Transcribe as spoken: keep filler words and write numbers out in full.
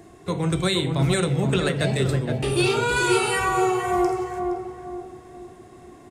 இப்போ கொண்டு போய் மம்மியோட மூக்குல லைட்டா தேய்ச்சு